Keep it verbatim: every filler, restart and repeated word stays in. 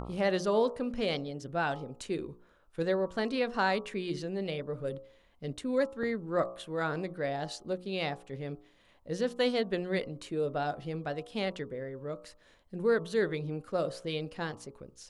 He had his old companions about him, too, for there were plenty of high trees in the neighborhood, and two or three rooks were on the grass looking after him, as if they had been written to about him by the Canterbury rooks, and were observing him closely in consequence.